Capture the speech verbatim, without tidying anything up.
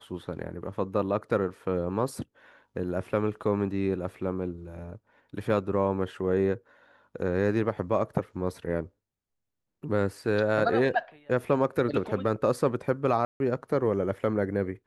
خصوصا يعني بفضل اكتر في مصر الافلام الكوميدي، الافلام ال- اللي فيها دراما شويه. آه، هي دي اللي بحبها اكتر في مصر يعني. بس آه، طب انا اقول ايه لك، إيه هي افلام اكتر انت بتحبها؟ الكوميدي. انت اصلا بتحب العربي اكتر ولا الافلام الاجنبي؟